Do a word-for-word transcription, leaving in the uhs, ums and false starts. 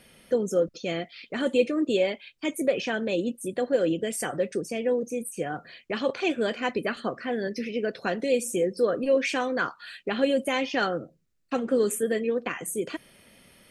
动作片，然后《碟中谍》它基本上每一集都会有一个小的主线任务剧情，然后配合它比较好看的呢，就是这个团队协作又烧脑，然后又加上汤姆克鲁斯的那种打戏，它